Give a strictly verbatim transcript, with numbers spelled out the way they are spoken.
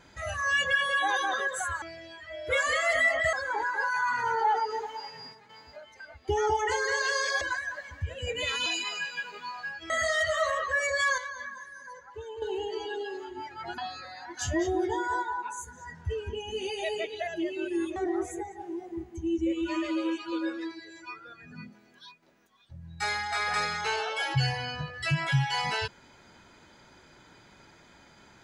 छोड़ा साथी रे साथी रे